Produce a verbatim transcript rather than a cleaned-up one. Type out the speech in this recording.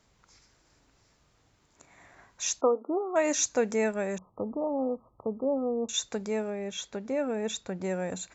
Что делаешь, что делаешь, что делаешь, что делаешь, что делаешь, что делаешь, что делаешь.